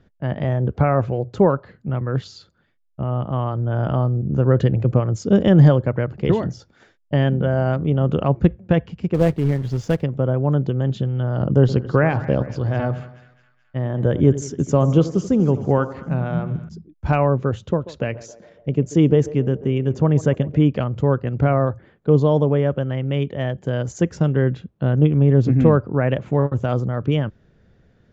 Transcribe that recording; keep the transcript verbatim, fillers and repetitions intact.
and powerful torque numbers uh, on uh, on the rotating components in helicopter applications. Sure. And uh, you know, I'll pick back, kick it back to here in just a second, but I wanted to mention uh, there's a graph they also have, and uh, it's it's on just the single fork um, power versus torque specs. You can see basically that the the twenty second peak on torque and power goes all the way up, and they mate at uh, six hundred uh, newton meters of mm-hmm. torque right at four thousand R P M.